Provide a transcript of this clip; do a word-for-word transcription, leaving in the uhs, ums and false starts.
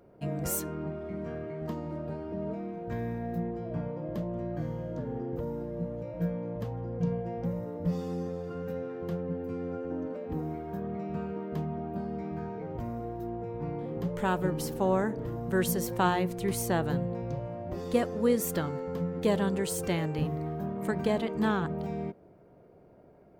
things. Proverbs four, verses five through seven. Get wisdom, get understanding, forget it not.